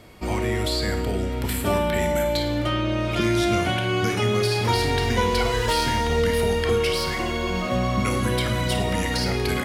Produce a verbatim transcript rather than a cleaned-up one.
Audio sample before payment. Please note that you must listen to the entire sample before purchasing. No returns will be accepted